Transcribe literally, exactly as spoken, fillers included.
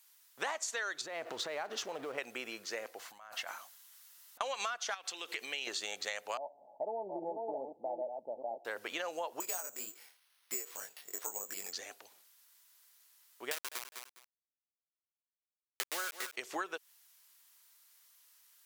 That's their example. Say, I just want to go ahead and be the example for my child. I want my child to look at me as the example. I don't, I don't want to be influenced by that stuff out there. But you know what? We got to be different if we're going to be an example. We got to. If we're, if we're the